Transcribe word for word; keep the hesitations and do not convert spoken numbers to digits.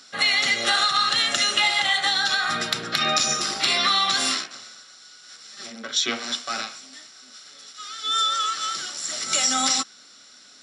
Inversiones para